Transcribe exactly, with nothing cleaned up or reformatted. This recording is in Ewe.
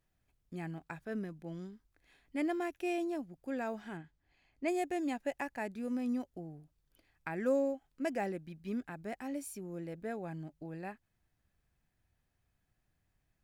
mianɔ aƒeme boŋ. Nenema kee nye ʋukulawo hã. Nenye be miaƒe akaɖiwo menyo o alo megale bibim abe ale si wòle be wòanɔ o la,